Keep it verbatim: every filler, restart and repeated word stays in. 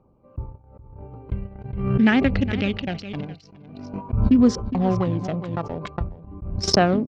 Neither could the daycare stars. He was always in trouble. So